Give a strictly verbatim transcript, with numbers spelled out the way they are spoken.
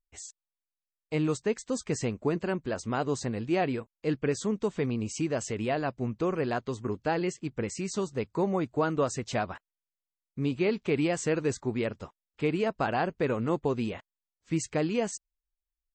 En los textos que se encuentran plasmados en el diario, el presunto feminicida serial apuntó relatos brutales y precisos de cómo y cuándo acechaba. Miguel quería ser descubierto. Quería parar pero no podía. Fiscalías